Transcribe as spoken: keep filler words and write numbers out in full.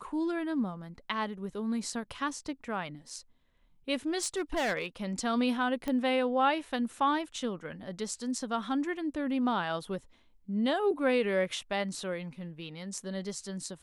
cooler in a moment, added with only sarcastic dryness, "If Mister Perry can tell me how to convey a wife and five children a distance of a hundred and thirty miles with no greater expense or inconvenience than a distance of